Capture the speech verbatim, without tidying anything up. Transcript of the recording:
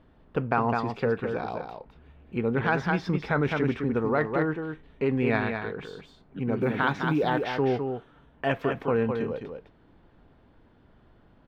to balance, balance these characters, characters out. out. You know, there, you know, has, there has to be some chemistry, chemistry between the director, director and the and actors. actors. You know, there, you know, has, there has to be actual effort, effort put into, put into it. it.